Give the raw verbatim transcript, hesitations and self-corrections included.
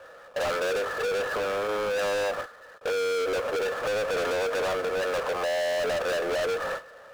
Cuando eres, eres un niño, eh, lo quieres todo, pero luego te van viniendo como las realidades